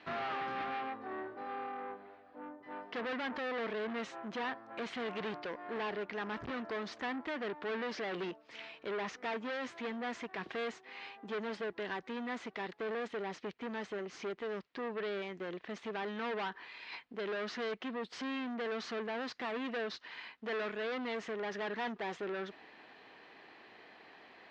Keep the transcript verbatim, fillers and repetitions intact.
Que vuelvan todos los rehenes ya es el grito, la reclamación constante del pueblo israelí. En las calles, tiendas y cafés llenos de pegatinas y carteles de las víctimas del siete de octubre, del Festival Nova, de los eh, kibutzim, de los soldados caídos, de los rehenes en las gargantas de los